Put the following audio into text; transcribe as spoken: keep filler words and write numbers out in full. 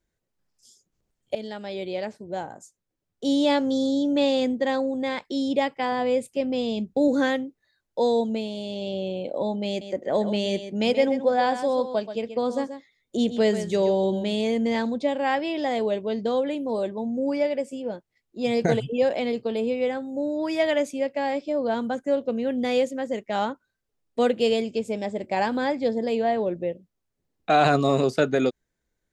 en la mayoría de las jugadas. Y a mí me entra una ira cada vez que me empujan o me, o me, o me meten un codazo o cualquier cosa. Y pues yo me, me da mucha rabia y la devuelvo el doble y me vuelvo muy agresiva. Y en el colegio, en el colegio yo era muy agresiva cada vez que jugaban básquetbol conmigo, nadie se me acercaba porque el que se me acercara mal yo se la iba a devolver. Ah, no, o sea, de los